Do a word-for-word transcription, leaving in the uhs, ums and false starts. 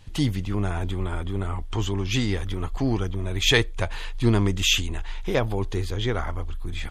di una, di, una, di una posologia, di una cura, di una ricetta, di una medicina, e a volte esagerava, per cui diciamo